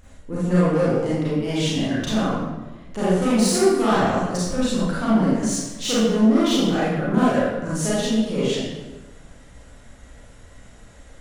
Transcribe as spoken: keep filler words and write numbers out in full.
with no real indignation in her tone, that a thing so vile as personal comeliness should have been mentioned by her mother on such an occasion.